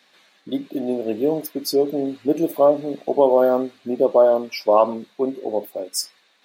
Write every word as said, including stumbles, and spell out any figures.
Liegt in den Regierungsbezirken Mittelfranken, Oberbayern, Niederbayern, Schwaben und Oberpfalz.